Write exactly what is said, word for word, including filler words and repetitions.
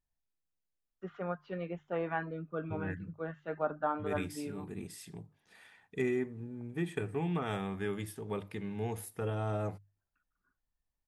stesse emozioni che stai vivendo in quel momento in Vero. cui la stai guardando dal Verissimo, vivo. verissimo. E mh, invece a Roma avevo visto qualche mostra